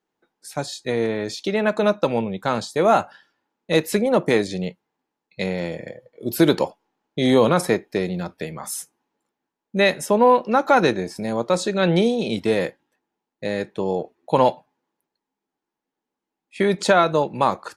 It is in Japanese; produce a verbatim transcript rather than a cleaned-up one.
さし、えー、しきれなくなったものに関しては、えー、次のページに、えー、移るというような設定になっています。で、その中でですね、私が任意で、えっと、この、フューチャードマーク